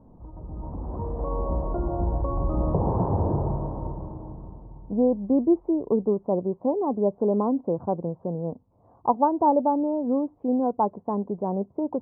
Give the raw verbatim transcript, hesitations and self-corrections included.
ये BBC Urdu service है। नादिया सुलेमान से खबरें सुनिए। अफगान तालिबान ने रूस, चीन और पाकिस्तान की जानिब से कुछ